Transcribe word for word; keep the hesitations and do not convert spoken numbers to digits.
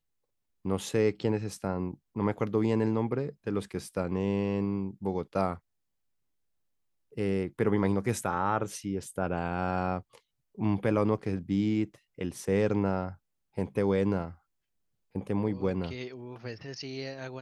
No sé quiénes están, no me acuerdo bien el nombre de los que están en Bogotá, eh, pero me imagino que está Arsi, estará un pelado que es Beat, el Serna, gente buena, gente muy Ok, buena. uff, ese sí